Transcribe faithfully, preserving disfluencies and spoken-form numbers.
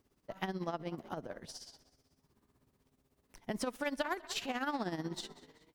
and loving others. And so, friends, our challenge